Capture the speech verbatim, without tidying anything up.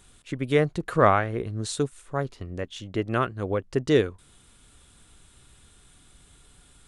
She began to cry and was so frightened that she did not know what to do.